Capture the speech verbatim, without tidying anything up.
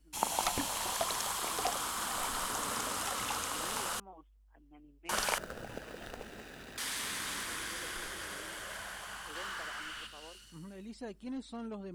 Elisa, ¿quiénes son los demás?